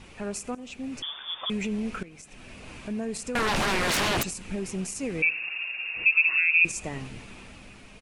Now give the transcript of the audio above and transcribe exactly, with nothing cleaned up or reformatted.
Her astonishment and confusion increased, and those still conscious of posing serious stand.